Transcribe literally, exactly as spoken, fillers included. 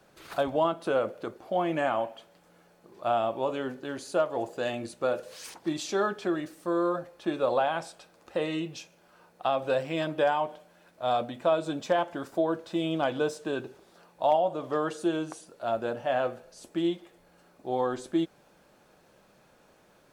I want to, to point out, uh, well, there, there's several things, but be sure to refer to the last page of the handout, uh, because in chapter fourteen I listed all the verses uh, that have speak or speak